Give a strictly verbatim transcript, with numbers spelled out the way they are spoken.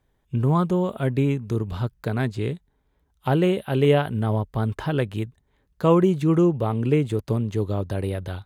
ᱱᱚᱶᱟ ᱫᱚ ᱟᱹᱰᱤ ᱫᱩᱨᱵᱷᱟᱜᱽ ᱠᱟᱱᱟ ᱡᱮ ᱟᱞᱮ ᱟᱞᱮᱭᱟᱜ ᱱᱟᱶᱟ ᱯᱟᱱᱛᱷᱟ ᱞᱟᱹᱜᱤᱫ ᱠᱟᱹᱣᱰᱤ ᱡᱩᱲᱩ ᱵᱟᱝᱞᱮ ᱡᱚᱛᱚᱱ ᱡᱚᱜᱟᱣ ᱫᱟᱲᱮᱭᱟᱫᱟ ᱾